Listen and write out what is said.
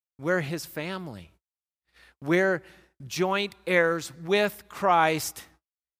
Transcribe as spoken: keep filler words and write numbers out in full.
We're his family. We're joint heirs with Christ